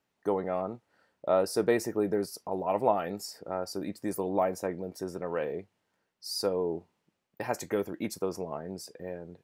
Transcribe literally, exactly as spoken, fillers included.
going on. Uh, so basically there's a lot of lines, uh, so each of these little line segments is an array, so it has to go through each of those lines and